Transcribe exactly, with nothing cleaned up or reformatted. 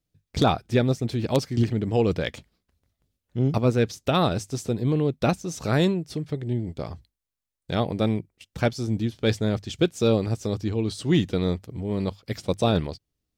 klar, die haben das natürlich ausgeglichen mit dem Holodeck. Hm. Aber selbst da ist das dann immer nur, das ist rein zum Vergnügen da. Ja, und dann treibst du es in Deep Space Nine auf die Spitze und hast dann noch die Holo Suite, wo man noch extra zahlen muss.